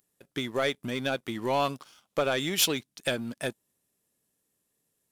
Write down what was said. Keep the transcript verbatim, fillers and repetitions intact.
be right, may not be wrong, but I usually am at